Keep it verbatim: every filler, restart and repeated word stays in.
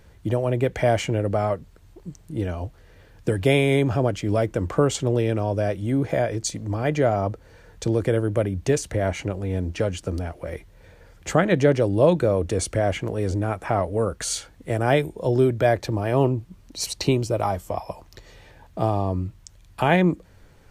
You don't want to get passionate about, you know, their game, how much you like them personally and all that. You have, it's my job to look at everybody dispassionately and judge them that way. Trying to judge a logo dispassionately is not how it works. And I allude back to my own teams that I follow. Um, I'm